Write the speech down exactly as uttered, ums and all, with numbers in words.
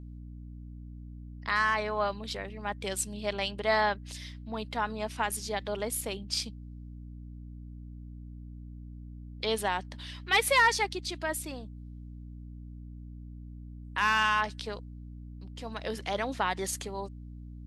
Ah, eu amo Jorge Mateus, me relembra muito a minha fase de adolescente. Exato. Mas você acha que, tipo assim, ah, que eu, que eu, eu- eram várias que eu